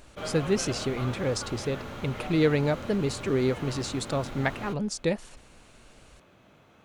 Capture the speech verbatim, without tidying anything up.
So this is your interest, he said, in clearing up the mystery of Missus Eustace Macallan's death?